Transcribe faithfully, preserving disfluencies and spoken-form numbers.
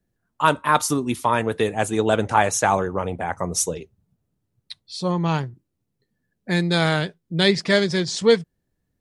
I'm absolutely fine with it as the eleventh highest salary running back on the slate. So am I. And uh, nice, Kevin said Swift